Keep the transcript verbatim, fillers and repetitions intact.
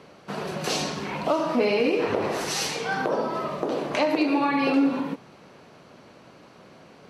Okay. Every morning